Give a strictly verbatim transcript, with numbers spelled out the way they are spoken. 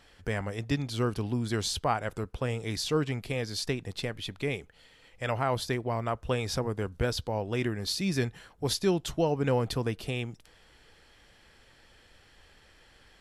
Bama and didn't deserve to lose their spot after playing a surging Kansas State in a championship game. And Ohio State, while not playing some of their best ball later in the season, was still twelve and oh until they came